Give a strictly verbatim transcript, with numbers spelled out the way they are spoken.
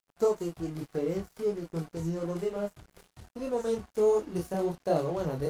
toque que diferencie el contenido de los demás, en el momento les ha gustado. Bueno, de,